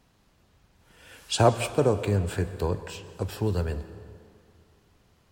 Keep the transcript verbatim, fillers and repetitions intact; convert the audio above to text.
Saps però què han fet tots? Absolutament.